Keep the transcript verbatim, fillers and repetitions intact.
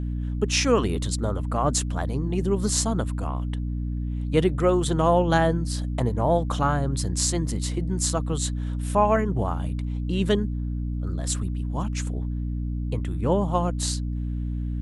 But surely it is none of God's planning, neither of the Son of God. Yet it grows in all lands and in all climes, and sends its hidden suckers far and wide, even, unless we be watchful, into your hearts